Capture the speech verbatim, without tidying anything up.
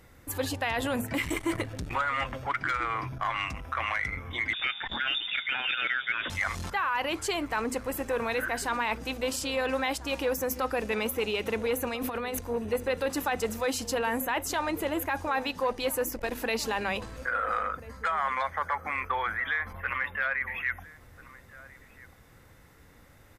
În sfârșit ai ajuns. Băi, mă bucur că am că mai invitat. Da, recent am început să te urmăresc așa mai activ, deși lumea știe că eu sunt stalker de meserie. Trebuie să mă informez cu despre tot ce faceți voi și ce lansați și am înțeles că acum vii cu o piesă super fresh la noi. Uh, da, am lansat acum două zile, se numește Arif și